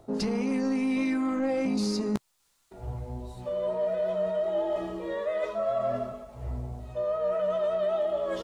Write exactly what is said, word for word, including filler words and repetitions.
Daily races.